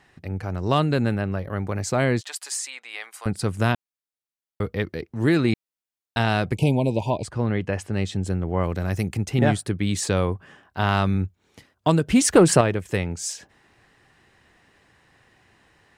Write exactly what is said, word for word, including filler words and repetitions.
in kind of London and then later in Buenos Aires, just to see the influence of that. It, it really uh, became one of the hottest culinary destinations in the world, and I think continues yeah. to be so. Um, on the Pisco side of things,